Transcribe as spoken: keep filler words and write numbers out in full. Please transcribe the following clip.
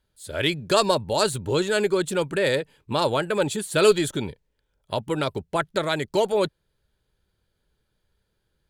సరిగ్గా మా బాస్ భోజనానికి వచ్చినప్పుడే మా వంటమనిషి సెలవు తీసుకుంది, అప్పుడు నాకు పట్టరాని కోపం వ